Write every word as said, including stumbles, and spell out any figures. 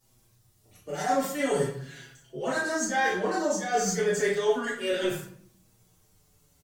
But I have a feeling one of those guys, one of those guys is going to take over, and